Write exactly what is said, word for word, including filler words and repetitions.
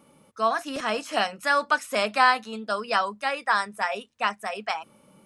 嗰次喺長洲北社街見到有雞蛋仔格仔餅